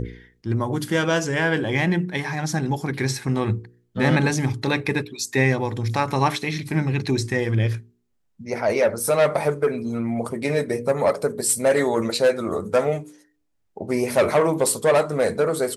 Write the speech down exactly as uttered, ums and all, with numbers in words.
اللي موجود فيها بقى زيها بالاجانب اي حاجه مثلا المخرج كريستوفر نولان، دايما امم. لازم يحط لك كده تويستايه برضه، مش هتعرف تعرفش تعيش الفيلم من غير تويستايه من الاخر. دي حقيقة، بس أنا بحب المخرجين اللي بيهتموا أكتر بالسيناريو والمشاهد اللي قدامهم، وبيحاولوا يبسطوها على قد ما يقدروا، زي